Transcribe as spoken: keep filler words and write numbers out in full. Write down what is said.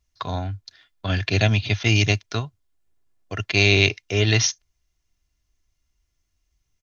con, con el que era mi jefe directo, porque él es,